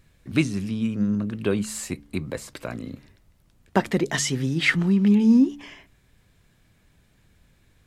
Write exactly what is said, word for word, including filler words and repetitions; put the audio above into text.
Vyzvím, kdo jsi i bez ptaní. Pak tedy asi víš, můj milý,